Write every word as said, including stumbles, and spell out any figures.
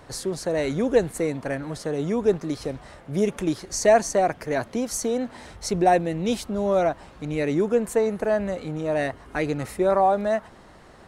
dass unsere Jugendzentren, unsere Jugendlichen wirklich sehr, sehr kreativ sind. Sie bleiben nicht nur in ihren Jugendzentren, in ihren eigenen Fürräumen.